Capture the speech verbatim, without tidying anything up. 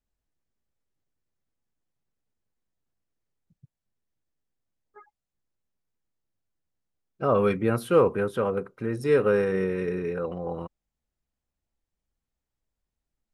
Ah oui, bien sûr, bien sûr, avec plaisir. Et on,